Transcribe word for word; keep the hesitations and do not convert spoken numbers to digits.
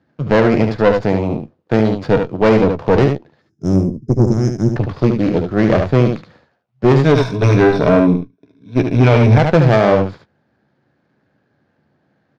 a very interesting thing to way to put it. Um, because I, I completely agree. I think business leaders, um, you, you know, you have to have